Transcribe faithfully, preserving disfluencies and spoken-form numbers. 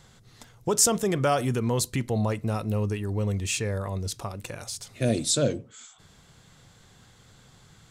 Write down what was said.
What's something about you that most people might not know that you're willing to share on this podcast? Okay, so